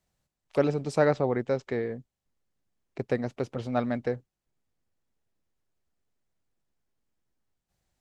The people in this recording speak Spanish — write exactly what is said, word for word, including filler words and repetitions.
¿Cuáles son tus sagas favoritas que, que tengas pues personalmente?